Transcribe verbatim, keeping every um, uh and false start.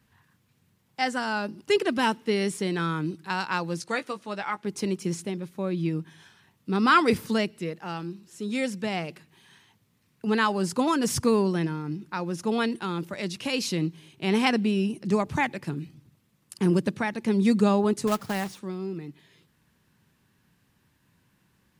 As uh, thinking about this, and um, I, I was grateful for the opportunity to stand before you, my mom reflected um, some years back when I was going to school, and um, I was going um, for education, and I had to be do a practicum. And with the practicum, you go into a classroom, and